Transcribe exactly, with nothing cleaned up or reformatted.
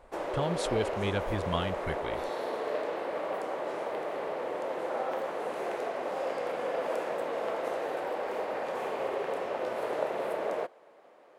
Tom Swift made up his mind quickly.